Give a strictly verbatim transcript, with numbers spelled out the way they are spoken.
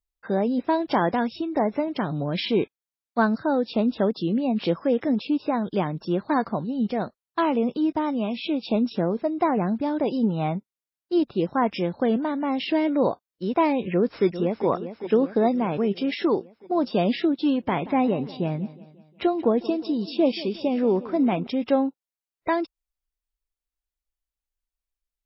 和一方找到新的增长模式。往后全球局面只会更趋向两极化。孔印证，二零一八年是全球分道扬镳的一年，一体化只会慢慢衰落。一旦如此结果，如何乃未知数。目前数据摆在眼前，中国经济确实陷入困难之中。当